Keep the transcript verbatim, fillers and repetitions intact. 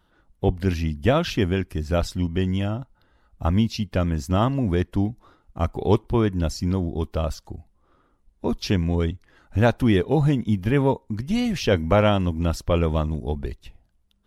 obdrží ďalšie veľké zasľúbenia a my čítame známu vetu ako odpoveď na synovú otázku. Otče môj, hľa tu je oheň i drevo, kde je však baránok na spaľovanú obeť?